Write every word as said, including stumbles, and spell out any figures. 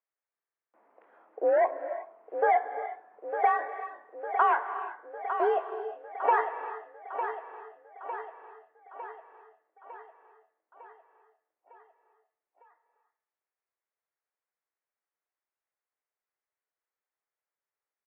五、四、三、二、一，快！